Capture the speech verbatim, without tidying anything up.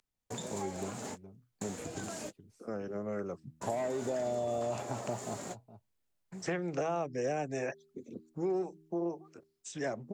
O yüzden, o yüzden hemfikiriz, fikiriz. Aynen öyle. Hayda. Şimdi abi yani bu bu yani